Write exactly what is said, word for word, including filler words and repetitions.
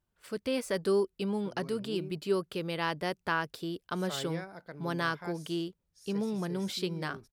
ꯐꯨꯇꯦꯖ ꯑꯗꯨ ꯏꯃꯨꯡ ꯑꯗꯨꯒꯤ ꯚꯤꯗ꯭ꯌꯣ ꯀꯦꯃꯦꯔꯥꯗ ꯇꯥꯈꯤ ꯑꯃꯁꯨꯡ ꯃꯣꯅꯥꯀꯣꯒꯤ ꯏꯃꯨꯡ ꯃꯅꯨꯡꯁꯤꯡꯅ